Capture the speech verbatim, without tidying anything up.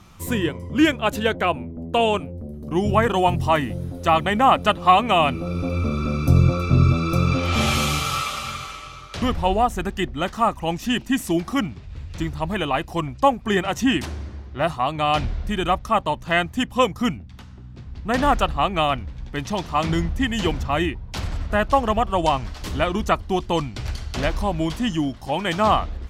เสี่ยงเลี่ยงอาชญากรรมตอนรู้ไว้ระวังภัยจากนายหน้าจัดหางานด้วยภาวะเศรษฐกิจและค่าครองชีพที่สูงขึ้นจึงทำให้หลายๆคนต้องเปลี่ยนอาชีพและหางานที่ได้รับค่าตอบแทนที่เพิ่มขึ้นนายหน้าจัดหางานเป็นช่องทางหนึ่งที่นิยมใช้แต่ต้องระมัดระวังและรู้จักตัวตนและข้อมูลที่อยู่ของนายหน้า